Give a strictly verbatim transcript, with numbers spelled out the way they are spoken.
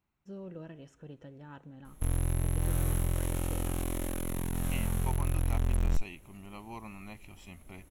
L'ora riesco a ritagliarmela, perché poi finiamo stasera. E un po' quando capita, sai, col mio lavoro non è che ho sempre